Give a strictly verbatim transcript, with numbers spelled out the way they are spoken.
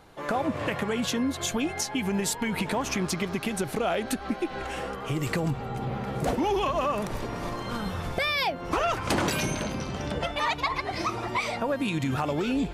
Come, decorations, sweets, even this spooky costume to give the kids a fright. Here they come. Boo! However you do Halloween,